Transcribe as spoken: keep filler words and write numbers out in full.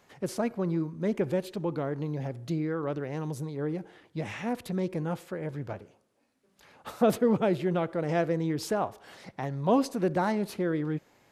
It's like when you make a vegetable garden and you have deer or other animals in the area, you have to make enough for everybody. Otherwise, you're not going to have any yourself. And most of the dietary